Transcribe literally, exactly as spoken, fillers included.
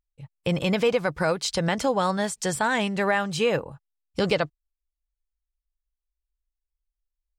an innovative approach to mental wellness designed around you. You'll get a